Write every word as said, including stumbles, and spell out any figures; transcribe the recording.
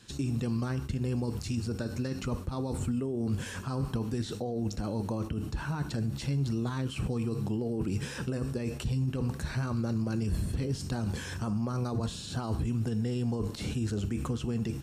in the mighty name of Jesus, that let your power flow out of this altar, oh God, to touch and change lives for your glory. Let thy kingdom come and manifest among ourselves in the name of Jesus, because when the